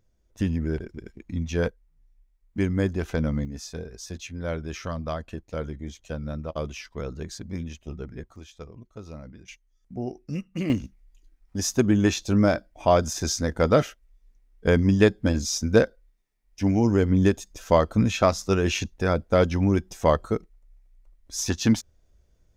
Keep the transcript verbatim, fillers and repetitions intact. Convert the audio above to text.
gibi ince bir medya fenomeni ise seçimlerde şu anda anketlerde gözükenden daha düşük oy alacaksa birinci turda bile Kılıçdaroğlu kazanabilir. Bu liste birleştirme hadisesine kadar e, Millet Meclisi'nde Cumhur ve Millet İttifakı'nın şansları eşitti. Hatta Cumhur İttifakı seçim